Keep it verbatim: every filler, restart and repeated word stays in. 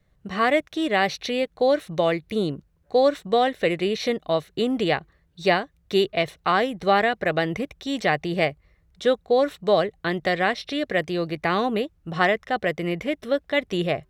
भारत की राष्ट्रीय korfball team korfball federation of India या के एफ़ आई द्वारा प्रबंधित की जाती है, जो कोर्फ़बॉल अंतर्राष्ट्रीय प्रतियोगिताओं में भारत का प्रतिनिधित्व करती है।